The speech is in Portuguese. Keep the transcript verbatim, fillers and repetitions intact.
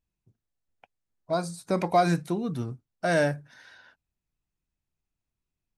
Quase, tampa quase tudo. É.